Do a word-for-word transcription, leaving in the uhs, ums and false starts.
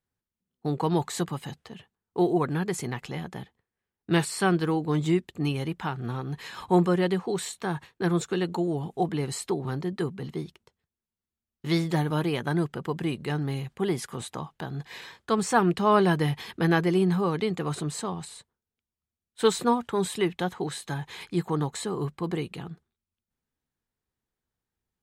Hon kom också på fötter och ordnade sina kläder. Mössan drog hon djupt ner i pannan och hon började hosta när hon skulle gå och blev stående dubbelvikt. Vidar var redan uppe på bryggan med poliskonstapeln. De samtalade, men Adeline hörde inte vad som sades. Så snart hon slutat hosta gick hon också upp på bryggan.